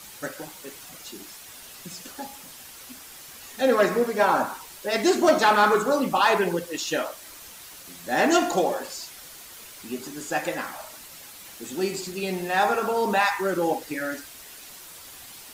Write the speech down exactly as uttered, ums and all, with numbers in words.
right while it touches his breath. Anyways, moving on. At this point in time, I was really vibing with this show. Then, of course, we get to the second hour, which leads to the inevitable Matt Riddle appearance.